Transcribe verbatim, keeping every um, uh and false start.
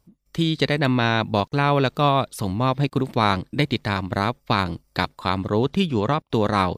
ที่จะได้นำมาบอกเล่าแล้วก็ส่งมอบให้คุณผู้ฟังได้ติดตามรับฟังกับความรู้ที่อยู่รอบตัวเรา